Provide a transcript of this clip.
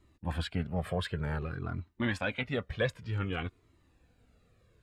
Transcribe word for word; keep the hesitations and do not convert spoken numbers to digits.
hvor, forskel, hvor forskellen er eller eller andet. Men hvis der ikke rigtig er plads til de her nuancer,